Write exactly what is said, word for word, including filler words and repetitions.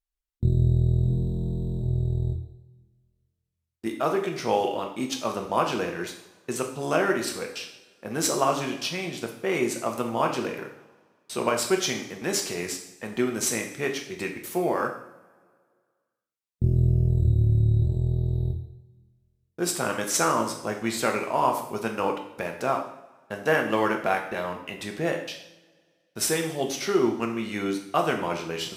The other control on each of the modulators is a polarity switch, and this allows you to change the phase of the modulator. So by switching in this case and doing the same pitch we did before, this time it sounds like we started off with a note bent up and then lowered it back down into pitch. The same holds true when we use other modulation